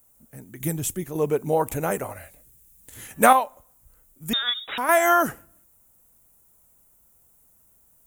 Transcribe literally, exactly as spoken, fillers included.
and begin to speak a little bit more tonight on it. Now, the entire